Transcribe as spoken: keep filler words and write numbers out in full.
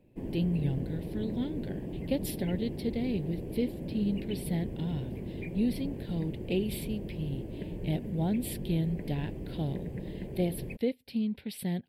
Acting younger for longer. Get started today with fifteen percent off using code A C P at one skin dot co. That's fifteen percent